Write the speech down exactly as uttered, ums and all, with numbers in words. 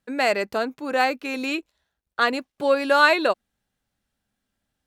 Marathon पुराय केली आनी पयलो आयलो.